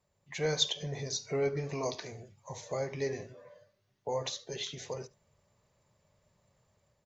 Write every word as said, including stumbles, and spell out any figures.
Dressed in his Arabian clothing of white linen, bought specially for his